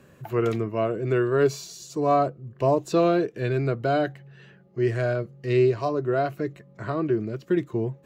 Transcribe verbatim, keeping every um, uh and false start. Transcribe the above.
Put in the bottom. In the reverse slot, Baltoy, and in the back we have a holographic Houndoom. That's pretty cool.